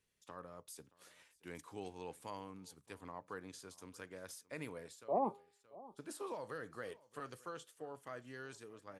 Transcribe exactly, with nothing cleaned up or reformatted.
startups and doing cool little phones with different operating systems, I guess. Anyway, so, oh. so this was all very great. For the first four or five years, it was like,